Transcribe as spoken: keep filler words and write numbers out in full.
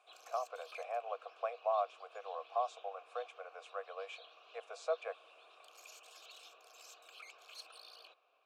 Competent to handle a complaint lodged with it or a possible infringement of this regulation. If the subject